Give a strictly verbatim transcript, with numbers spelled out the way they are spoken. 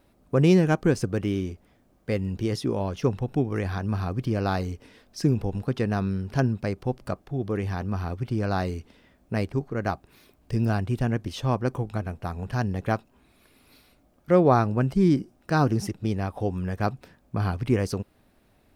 วันนี้นะครับพฤหัสบดีเป็น พี เอส ยู อาร์ ช่วงพบผู้บริหารมหาวิทยาลัยซึ่งผมก็จะนำท่านไปพบกับผู้บริหารมหาวิทยาลัยในทุกระดับถึงงานที่ท่านรับผิดชอบและโครงการต่างๆของท่านนะครับระหว่างวันที่เก้าถึงสิบมีนาคมนะครับมหาวิทยาลัยสง